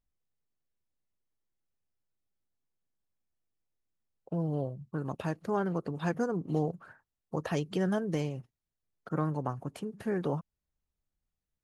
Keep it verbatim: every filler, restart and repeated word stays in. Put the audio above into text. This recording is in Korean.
어, 그래서 막 발표하는 것도, 뭐 발표는 뭐, 뭐 다 있기는 한데, 그런 거 많고, 팀플도